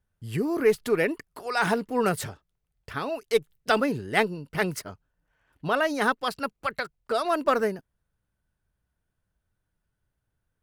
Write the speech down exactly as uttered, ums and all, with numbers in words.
यो रेस्टुरेन्ट कोलाहलपूर्ण छ, ठाउँ एकदमै ल्याङफ्याङ छ, मलाई यहाँ पस्न पटक्क मन पर्दैन।